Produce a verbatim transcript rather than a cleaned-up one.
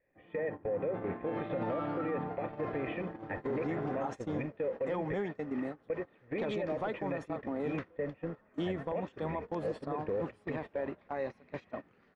O livro, assim, é o meu entendimento, que a gente vai conversar com ele e vamos ter uma posição no que se refere a essa questão.